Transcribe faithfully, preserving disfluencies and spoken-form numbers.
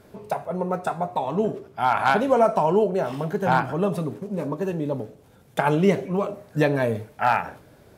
จับมันมาจับมาต่อลูกทีนี้เวลาต่อลูกเนี่ยมันก็จะมีพอเริ่มสนุกปุ๊บเนี่ยมันก็จะมีระบบการเรียกว่ายังไง